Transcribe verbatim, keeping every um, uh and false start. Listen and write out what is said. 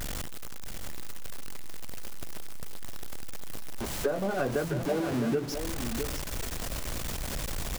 ده بقى ده ده ده